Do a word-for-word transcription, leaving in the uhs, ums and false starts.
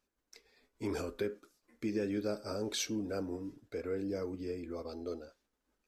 Imhotep pide ayuda a Anck-Su-Namun, pero ella huye y lo abandona.